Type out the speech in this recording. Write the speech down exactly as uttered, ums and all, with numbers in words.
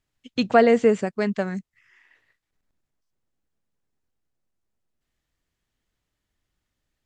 ¿Y cuál es esa? Cuéntame.